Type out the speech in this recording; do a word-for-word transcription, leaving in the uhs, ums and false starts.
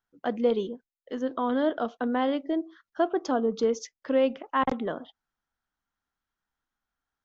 Adlery is in honor of American herpetologist Craig Adler.